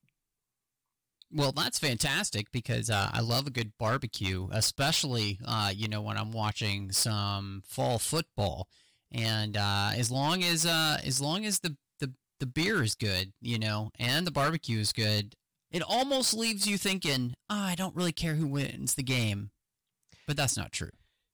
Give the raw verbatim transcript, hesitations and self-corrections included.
Well, that's fantastic because uh, I love a good barbecue, especially, uh, you know, when I'm watching some fall football. And uh, as long as uh, as long as the, the, the beer is good, you know, and the barbecue is good, it almost leaves you thinking, oh, I don't really care who wins the game. But that's not true.